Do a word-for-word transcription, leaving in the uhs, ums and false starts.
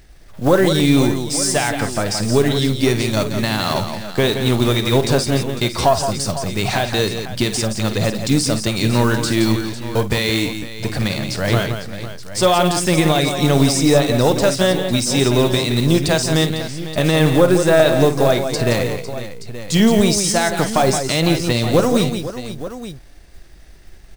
What are you sacrificing? What are you giving up now? Because, you know, we look at the Old Testament, it cost them something. They had to give something up. They had to do something in order to obey the commands, right? right. So I'm just thinking, like, you know, we see that in the Old Testament. We see it a little bit in the New Testament. And then what does that look like today? Do we sacrifice anything? What do we...